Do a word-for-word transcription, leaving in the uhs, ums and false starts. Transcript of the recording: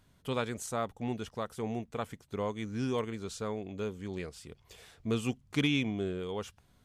Toda a gente sabe que o mundo das claques é um mundo de tráfico de droga e de organização da violência. Mas o crime, ou as